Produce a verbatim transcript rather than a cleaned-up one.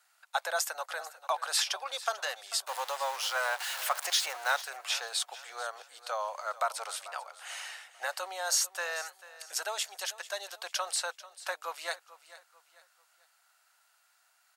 A teraz ten okres, okres szczególnie pandemii spowodował, że faktycznie na tym się skupiłem i to bardzo rozwinąłem. Natomiast zadałeś mi też pytanie dotyczące tego, w jak...